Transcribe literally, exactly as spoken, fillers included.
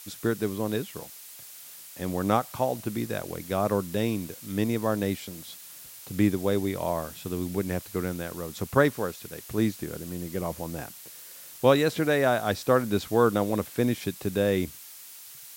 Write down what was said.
the spirit that was on Israel. And we're not called to be that way. God ordained many of our nations to be the way we are so that we wouldn't have to go down that road. So pray for us today. Please do. I didn't mean to get off on that. Well, yesterday I, I started this word, and I want to finish it today